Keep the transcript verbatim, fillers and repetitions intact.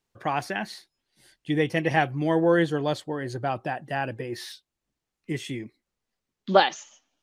process? Do they tend to have more worries or less worries about that database issue? Less.